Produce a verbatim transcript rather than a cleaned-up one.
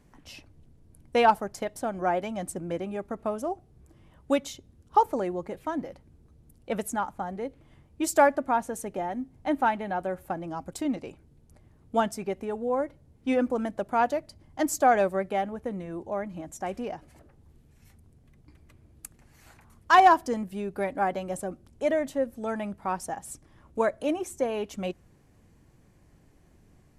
They offer tips on writing and submitting your proposal, which hopefully will get funded. If it's not funded, you start the process again and find another funding opportunity. Once you get the award, you implement the project and start over again with a new or enhanced idea. I often view grant writing as an iterative learning process where any stage may